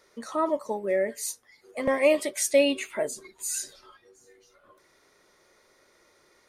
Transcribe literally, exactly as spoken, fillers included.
and comical lyrics in their antic stage presence.